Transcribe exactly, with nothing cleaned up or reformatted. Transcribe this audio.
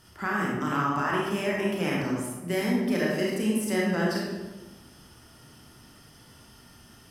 Prime on all body care and candles. Then get a fifteen stem bunch of